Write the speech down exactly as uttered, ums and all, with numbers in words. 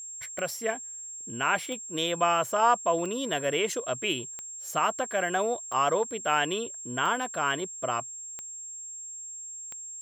राष्ट्रस्य नाशिक्नेवासापौनीनगरेषु अपि सातकर्णौ आरोपितानि नाणकानि प्राप्तानि।